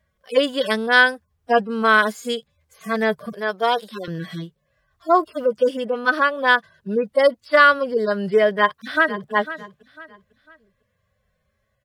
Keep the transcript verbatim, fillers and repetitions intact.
ꯑꯩꯒꯤ ꯑꯉꯥꯡ ꯄꯗꯃꯥ ꯑꯁꯤ ꯁꯥꯟꯅ ꯈꯣꯠꯅꯕ ꯌꯥꯝꯅ ꯍꯩ꯫ ꯍꯧꯈꯤꯕ ꯆꯍꯤꯗ ꯃꯍꯥꯛꯅ ꯃꯤꯇꯔ ꯆꯥꯝꯃꯒꯤ ꯂꯝꯖꯦꯜꯗ ꯑꯍꯥꯟꯕ ꯇꯥꯈꯤ꯫